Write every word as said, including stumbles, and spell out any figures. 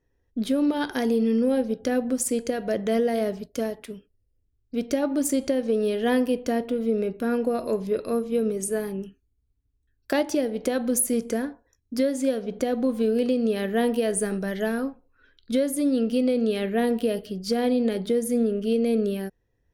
Juma alinunua vitabu sita badala ya vitatu. Vitabu sita vyenye rangi tatu vimepangwa ovyo ovyo mezani. Kati ya vitabu sita, jozi ya vitabu viwili ni ya rangi ya zambarau, jozi nyingine ni ya rangi ya kijani na jozi nyingine ni ya